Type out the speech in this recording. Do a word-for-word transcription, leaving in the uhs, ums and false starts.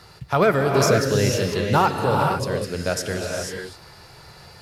However, this explanation did not quell the concerns of investors.